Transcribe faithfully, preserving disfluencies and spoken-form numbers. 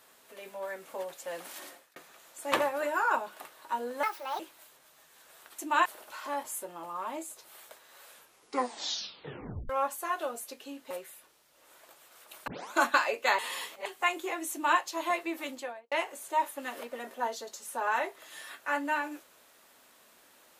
more important. So there we are, a lovely, to my personalised for our saddles to keep safe. Okay, thank you ever so much. I hope you've enjoyed it. It's definitely been a pleasure to sew, and um,